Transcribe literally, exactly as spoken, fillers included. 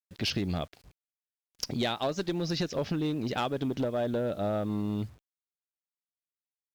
geschrieben habe. Ja, außerdem muss ich jetzt offenlegen, ich arbeite mittlerweile ähm,